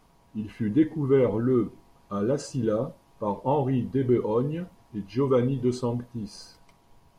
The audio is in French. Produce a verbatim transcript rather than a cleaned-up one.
Il fut découvert le à L'Aquila par Henri d'Ebehogne et Giovanni de Sanctis.